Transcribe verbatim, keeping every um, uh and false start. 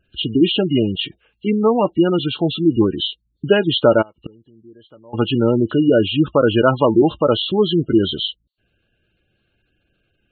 deste ambiente, e não apenas os consumidores. Deve estar apto a entender esta nova dinâmica e agir para gerar valor para suas empresas.